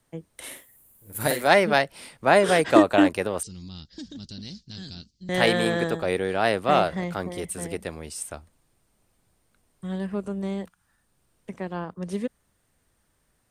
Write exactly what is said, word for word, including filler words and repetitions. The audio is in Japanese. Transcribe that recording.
はい。バイバイバイ、バイバイかわからんけど、そのまあ、またね、なんかうタイミングとーん。かいろいろ合えばはいはい関係はいはい。続けてもいいしさ。なるほどね。だから、まあ、自分